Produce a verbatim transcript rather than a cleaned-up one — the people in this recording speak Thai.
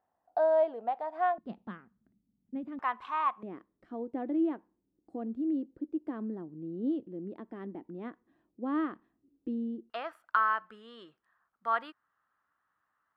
เอยหรือแม้กระทั่งแกะปากในทางการแพทย์เนี่ยเขาจะเรียกคนที่มีพฤติกรรมเหล่านี้หรือมีอาการแบบนี้ว่า บี เอฟ อาร์ บี body